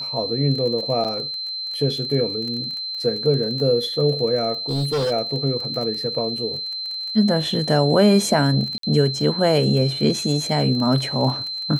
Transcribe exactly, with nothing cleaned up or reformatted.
好的运动的话，确实对我们整个人的生活呀、工作呀都会有很大的一些帮助。是的，是的，我也想有机会也学习一下羽毛球。